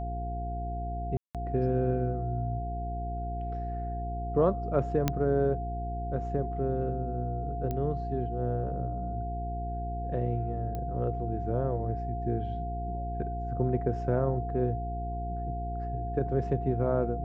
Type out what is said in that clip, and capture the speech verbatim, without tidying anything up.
e que pronto, há sempre há sempre anúncios na, em, na televisão ou em sítios de comunicação que, que tentam incentivar